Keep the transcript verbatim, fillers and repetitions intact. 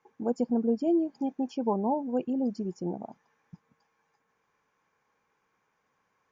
В этих наблюдениях нет ничего нового или удивительного.